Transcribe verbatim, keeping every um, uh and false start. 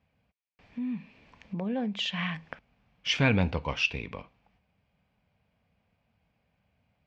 Hm, bolondság. S felment a kastélyba.